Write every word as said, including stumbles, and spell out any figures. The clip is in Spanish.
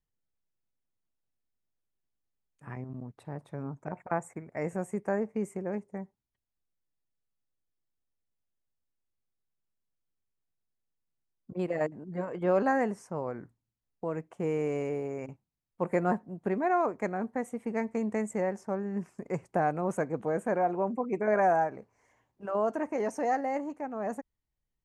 Ay, muchacho, no está fácil. Eso sí está difícil, ¿oíste? Mira, yo, yo la del sol, porque, porque no es, primero que no especifican qué intensidad del sol está, ¿no? O sea, que puede ser algo un poquito agradable. Lo otro es que yo soy alérgica, no voy a hacer.